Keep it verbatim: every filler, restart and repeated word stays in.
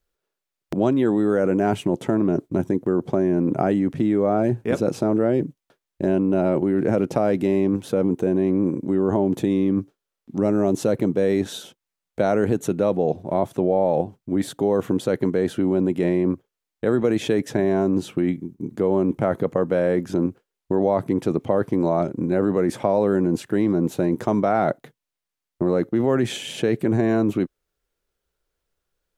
One year we were at a national tournament, and I think we were playing I U P U I. Yep. Does that sound right? And uh, we had a tie game, seventh inning. We were home team, runner on second base. Batter hits a double off the wall. We score from second base. We win the game. Everybody shakes hands. We go and pack up our bags, and we're walking to the parking lot, and everybody's hollering and screaming, saying, "Come back." And we're like, we've already shaken hands. We've